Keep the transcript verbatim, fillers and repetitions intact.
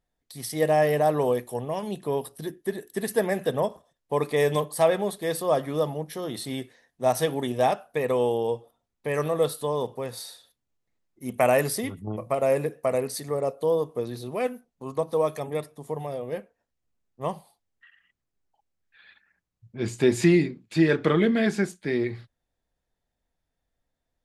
quisiera era lo económico, tri- tri- tristemente, ¿no? Porque no, sabemos que eso ayuda mucho y sí da seguridad, pero, pero no lo es todo, pues. Y para él sí, pa- Ujú. para él, para él sí lo era todo, pues dices, bueno, pues no te va a cambiar tu forma de ver, ¿no? Este, sí, sí, el problema es este,